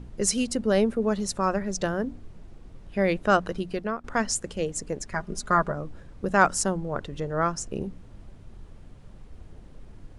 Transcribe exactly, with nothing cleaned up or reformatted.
Is he to blame for what his father has done? Harry felt that he could not press the case against Captain Scarborough without somewhat of generosity.